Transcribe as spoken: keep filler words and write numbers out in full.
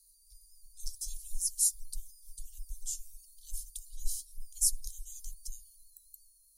Il divise son temps entre la peinture, la photographie et son travail d'acteur.